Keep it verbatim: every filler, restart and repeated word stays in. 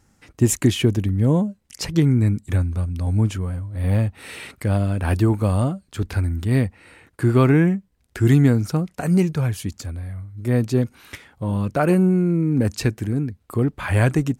디스크쇼 들으며 책 읽는 이런 밤 너무 좋아요. 예. 그러니까 라디오가 좋다는 게 그거를 들으면서 딴 일도 할 수 있잖아요. 이게 이제 어, 다른 매체들은 그걸 봐야 되기